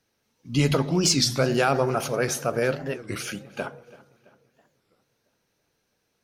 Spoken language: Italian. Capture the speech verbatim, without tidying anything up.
dietro cui si stagliava una foresta verde e fitta.